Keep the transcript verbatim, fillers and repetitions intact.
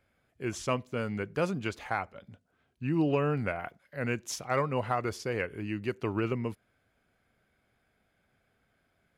is something that doesn't just happen. You learn that, and it's, I don't know how to say it. You get the rhythm of